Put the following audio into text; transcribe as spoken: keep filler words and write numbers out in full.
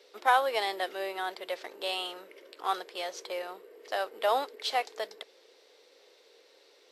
I'm probably going to end up moving on to a different game on the P S two. So don't check the